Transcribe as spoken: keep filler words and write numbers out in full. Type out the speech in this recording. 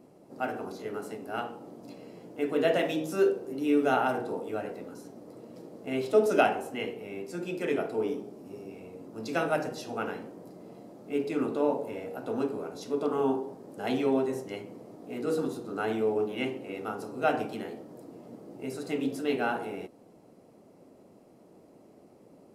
あるかもしれませんが、これ大体みっつ理由があると言われています。ひとつがですね、通勤距離が遠い、時間かかっちゃってしょうがないっていうのと、あともういっこが仕事の内容ですね。どうしてもちょっと内容にね満足ができない。そしてみっつめが